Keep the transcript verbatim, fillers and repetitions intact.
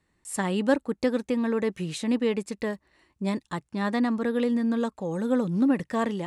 Cyber കുറ്റകൃത്യങ്ങളുടെ ഭീഷണി പേടിച്ചിട്ട് ഞാൻ അജ്ഞാത നമ്പറുകളിൽ നിന്നുള്ള കോളുകളൊന്നും എടുക്കാറില്ല.